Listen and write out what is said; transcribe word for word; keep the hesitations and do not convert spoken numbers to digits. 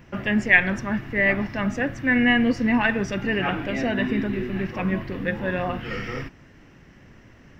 Potensieren som har vært godt ansett, men nå som vi har rosa tredje data, så er det fint at vi får brukt dem i oktober for å